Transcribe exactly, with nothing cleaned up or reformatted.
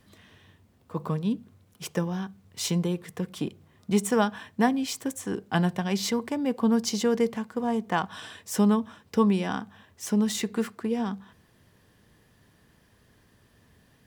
ここに人は死んでいくとき、実は何一つあなたが一生懸命この地上で蓄えたその富やその祝福や